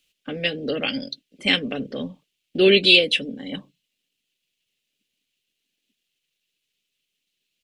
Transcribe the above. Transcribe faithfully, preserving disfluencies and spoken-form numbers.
안면도랑 태안반도 놀기에 좋나요?